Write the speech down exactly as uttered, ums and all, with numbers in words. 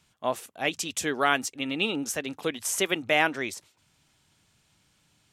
of eighty-two runs in an innings that included seven boundaries.